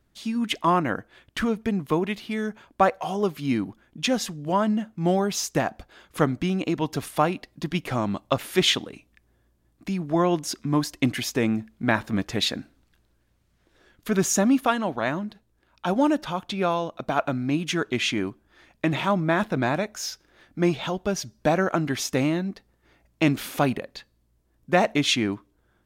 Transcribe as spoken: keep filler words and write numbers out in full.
huge honor to have been voted here by all of you. Just one more step from being able to fight to become officially the world's most interesting mathematician. For the semifinal round, I want to talk to y'all about a major issue and how mathematics may help us better understand and fight it. That issue